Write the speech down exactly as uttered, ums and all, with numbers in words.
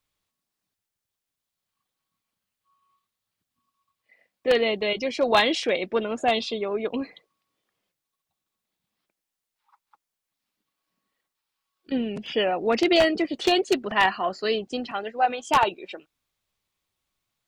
对对对，就是玩水不能算是游泳。嗯，是我这边就是天气不太好，所以经常就是外面下雨什么。